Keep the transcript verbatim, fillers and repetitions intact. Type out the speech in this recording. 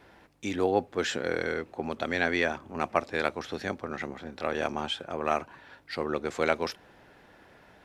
Y luego, pues eh, como también había una parte de la construcción, pues nos hemos centrado ya más a hablar sobre lo que fue la construcción.